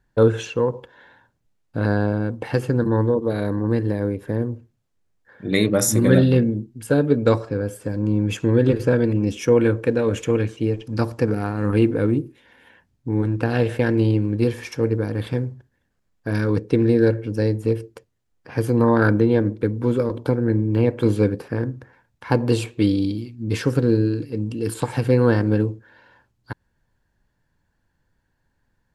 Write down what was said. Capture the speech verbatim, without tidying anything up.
أوي في الشغل. أه بحس إن الموضوع بقى ممل أوي، فاهم؟ ليه بس كده؟ ممل بسبب الضغط، بس يعني مش ممل بسبب إن الشغل وكده والشغل كتير، الضغط بقى رهيب أوي. وأنت عارف يعني مدير في الشغل بقى رخم. أه والتيم ليدر زي الزفت. تحس إن هو الدنيا بتبوظ أكتر من إن هي بتظبط، فاهم؟ محدش بي... بيشوف ال- الصح فين ويعمله.